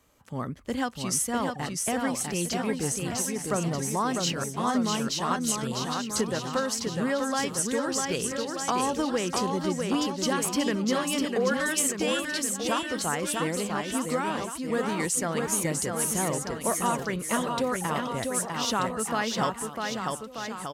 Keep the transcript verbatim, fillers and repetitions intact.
that helps you sell at every stage of your business, from the launch your online shop stage to the first real-life store stage, all the way to the did we just hit a million orders stage. Shopify is there to help you grow. Whether you're selling scented soap or offering outdoor outfits, Shopify helps.